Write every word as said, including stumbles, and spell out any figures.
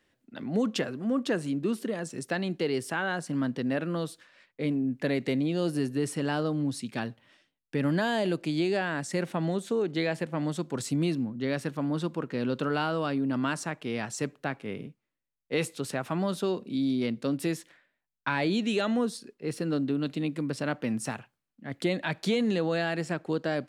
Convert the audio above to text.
Muchas, muchas industrias están interesadas en mantenernos entretenidos desde ese lado musical. Pero nada de lo que llega a ser famoso, llega a ser famoso por sí mismo. Llega a ser famoso porque del otro lado hay una masa que acepta que esto sea famoso, y entonces ahí, digamos, es en donde uno tiene que empezar a pensar. ¿A quién, a quién le voy a dar esa cuota de